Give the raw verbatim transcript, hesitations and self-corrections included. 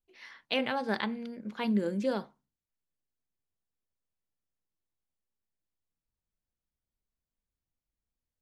Em đã bao giờ ăn khoai nướng chưa?